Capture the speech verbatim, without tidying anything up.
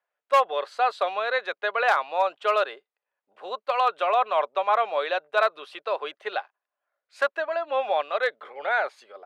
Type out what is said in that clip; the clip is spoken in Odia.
ତ ବର୍ଷା ସମୟରେ ଯେତେବେଳେ ଆମ ଅଞ୍ଚଳରେ ଭୂତଳ ଜଳ ନର୍ଦ୍ଦମାର ମଇଳା ଦ୍ୱାରା ଦୂଷିତ ହୋଇଥିଲା, ସେତେବେଳେ ମୋ ମନରେ ଘୃଣା ଆସିଗଲା।